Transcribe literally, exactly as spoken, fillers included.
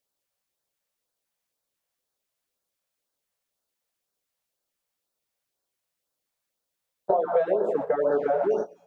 Penny from Gardner Benton.